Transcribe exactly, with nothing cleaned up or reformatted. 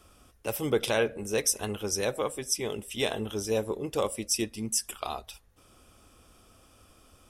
Davon bekleideten sechs einen Reserveoffizier- und vier einen Reserveunteroffizier-Dienstgrad.